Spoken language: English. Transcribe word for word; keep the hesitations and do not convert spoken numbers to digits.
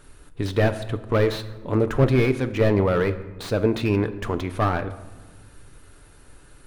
His death took place on the twenty-eighth of January, seventeen twenty-five.